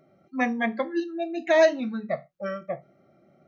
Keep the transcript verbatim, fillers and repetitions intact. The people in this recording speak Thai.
มันมันก็ไม่ไม่ไม่ใกล้ไงมึงกับเออกับ